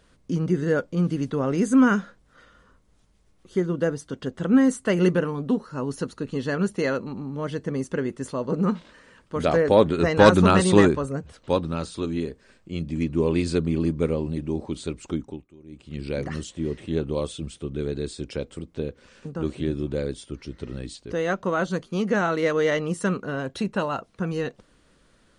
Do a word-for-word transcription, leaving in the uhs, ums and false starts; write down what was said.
individualizma hiljadu devetsto četrnaesta i liberalnog duha u srpskoj književnosti. Možete me ispraviti slobodno, pošto da, pod, je taj naslov meni nepoznat. Podnaslov je individualizam i liberalni duh u srpskoj kulturi i književnosti da. Od hiljadu osamsto devedeset četvrte do hiljadu devetsto četrnaeste. To je jako važna knjiga, ali evo ja je nisam uh, čitala, pa mi je